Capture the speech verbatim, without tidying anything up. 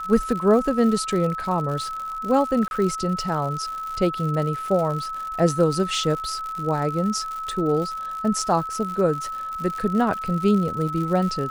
With the growth of industry and commerce, wealth increased in towns, taking many forms, as those of ships, wagons, tools, and stocks of goods that could not conveniently be rented.